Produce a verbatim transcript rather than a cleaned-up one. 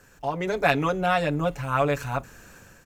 อ๋อมีตั้งแต่นวดหน้ายันนวดเท้าเลยครับ